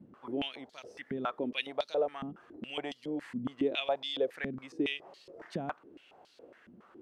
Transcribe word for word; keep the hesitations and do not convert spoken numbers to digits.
vont y participer, la compagnie Bakalama, Modé Diouf, D J Awadi, les frères Guissé, Tchad.